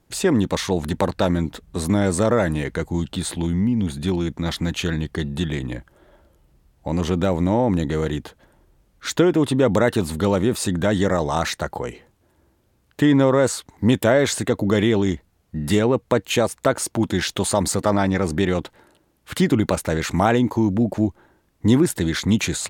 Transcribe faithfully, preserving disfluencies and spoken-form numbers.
Всем не пошел в департамент, зная заранее, какую кислую мину сделает наш начальник отделения. Он уже давно мне говорит: что это у тебя, братец, в голове всегда яролаж такой? Ты иной раз метаешься, как угорелый, дело подчас так спутаешь, что сам сатана не разберет. В титуле поставишь маленькую букву, не выставишь ни числа.